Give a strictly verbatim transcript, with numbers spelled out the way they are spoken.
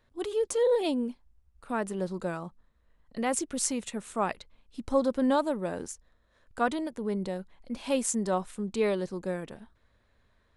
"What are you doing?" cried the little girl, and as he perceived her fright, he pulled up another rose, got in at the window, and hastened off from dear little Gerda.